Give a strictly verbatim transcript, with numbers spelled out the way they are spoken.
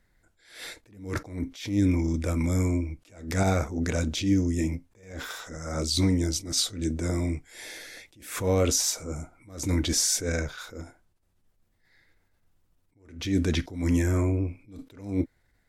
Tremor contínuo da mão que agarra o gradil e enterra as unhas na solidão, que força, mas não descerra. Mordida de comunhão no tronco